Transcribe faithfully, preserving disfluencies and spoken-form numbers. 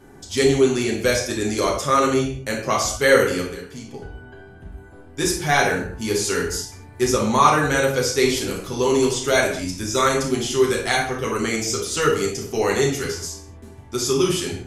genuinely invested in the autonomy and prosperity of their people. This pattern, he asserts, is a modern manifestation of colonial strategies designed to ensure that Africa remains subservient to foreign interests. The solution,